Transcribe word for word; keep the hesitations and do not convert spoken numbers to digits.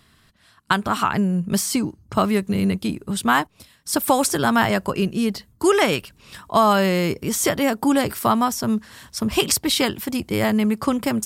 andre har en massiv påvirkende energi hos mig, så forestiller jeg mig, at jeg går ind i et guldæg. Og øh, jeg ser det her guldæg for mig som, som helt specielt, fordi det er nemlig kun gennem